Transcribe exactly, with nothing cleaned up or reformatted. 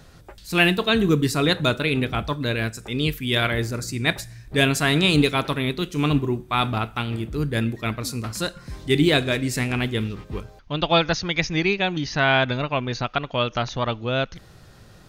Selain itu, kalian juga bisa lihat baterai indikator dari headset ini via Razer Synapse, dan sayangnya indikatornya itu cuma berupa batang gitu dan bukan persentase, jadi agak disayangkan aja menurut gue. Untuk kualitas mic-nya sendiri kan bisa denger kalau misalkan kualitas suara gue